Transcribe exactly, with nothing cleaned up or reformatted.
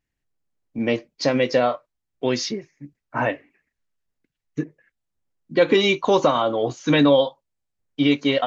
めっちゃめちゃ美味しいです。はい。逆に、こうさん、あの、おすすめの家系